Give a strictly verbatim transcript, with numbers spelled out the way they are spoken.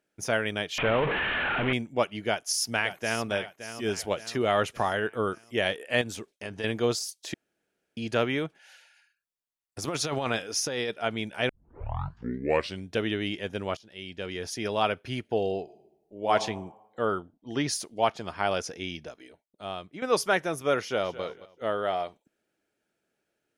Saturday night show. I mean, what you got SmackDown that Smackdown, is what two hours prior, or yeah, it ends and then it goes to E W. As much as I want to say it, I mean, I don't watching W W E and then watching A E W. I see a lot of people watching, or at least watching the highlights of A E W. Um, even though SmackDown's a better show, but or uh,